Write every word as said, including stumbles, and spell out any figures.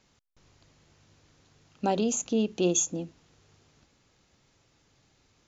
марийские песни